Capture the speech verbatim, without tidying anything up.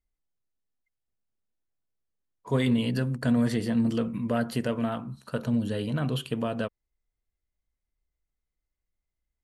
कोई नहीं, जब कन्वर्सेशन मतलब बातचीत अपना खत्म हो जाएगी ना, तो उसके बाद